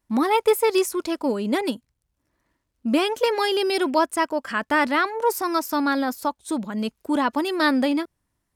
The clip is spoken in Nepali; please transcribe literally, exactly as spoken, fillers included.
मलाई त्यसै रिस उठेको होइन नि। ब्याङ्कले मैले मेरो बच्चाको खाता राम्रोसँग सम्हाल्न सक्छु भन्ने कुरा पनि मान्दैन।